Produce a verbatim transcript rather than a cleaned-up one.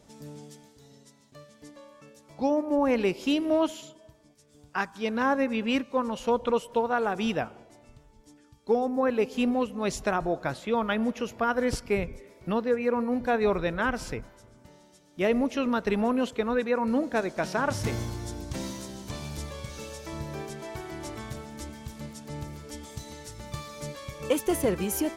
¿Cómo elegimos a quien ha de vivir con nosotros toda la vida? ¿Cómo elegimos nuestra vocación? Hay muchos padres que no debieron nunca de ordenarse y hay muchos matrimonios que no debieron nunca de casarse. Este servicio